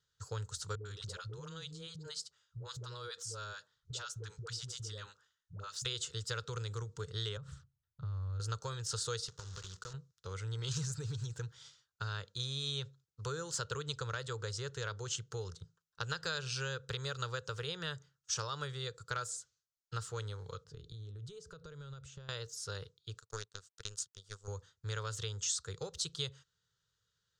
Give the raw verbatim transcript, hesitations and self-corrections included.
потихоньку свою литературную деятельность. Он становится частым посетителем встреч литературной группы «Лев», знакомится с Осипом Бриком, тоже не менее знаменитым, и был сотрудником радиогазеты «Рабочий полдень». Однако же примерно в это время в Шаламове как раз на фоне вот и людей, с которыми он общается, и какой-то, в принципе, его мировоззренческой оптики,